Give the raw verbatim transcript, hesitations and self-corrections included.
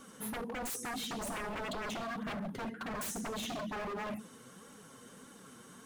Focal species are larger, have thick conservation value.